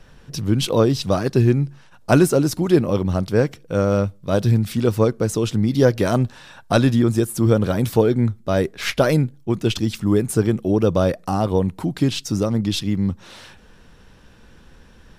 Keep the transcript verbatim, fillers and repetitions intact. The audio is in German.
Ich wünsche euch weiterhin alles, alles Gute in eurem Handwerk. Äh, weiterhin viel Erfolg bei Social Media. Gern alle, die uns jetzt zuhören, reinfolgen bei Stein-Fluencerin oder bei Aaron Kukic zusammengeschrieben.